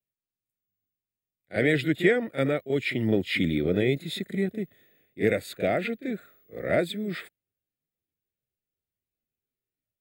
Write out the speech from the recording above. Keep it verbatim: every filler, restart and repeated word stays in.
А между тем она очень молчалива на эти секреты и расскажет их разве уж